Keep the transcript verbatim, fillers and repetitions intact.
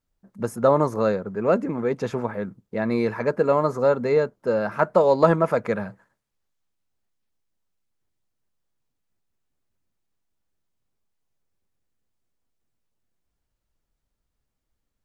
بس ده وانا صغير، دلوقتي ما بقيتش اشوفه حلو يعني. الحاجات اللي وانا صغير ديت آه، حتى والله ما فاكرها.